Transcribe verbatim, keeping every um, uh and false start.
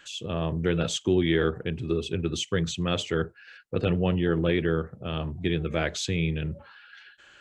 um, during that school year into the, into the spring semester, but then one year later, um, getting the vaccine. And